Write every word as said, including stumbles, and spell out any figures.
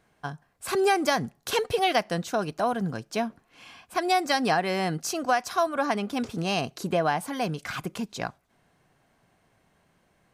삼 년 전 캠핑을 갔던 추억이 떠오르는 거 있죠? 삼 년 전 여름 친구와 처음으로 하는 캠핑에 기대와 설렘이 가득했죠.